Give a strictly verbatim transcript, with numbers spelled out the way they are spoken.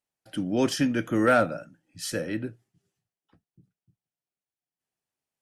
"To watching the caravan," he said.